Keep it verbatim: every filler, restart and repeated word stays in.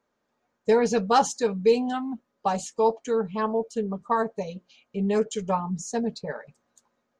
There is a bust of Bingham by sculptor Hamilton McCarthy in Notre Dame Cemetery.